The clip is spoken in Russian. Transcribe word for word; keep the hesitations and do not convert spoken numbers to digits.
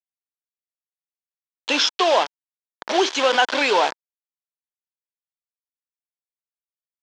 Ты что? Пусть его накрыло.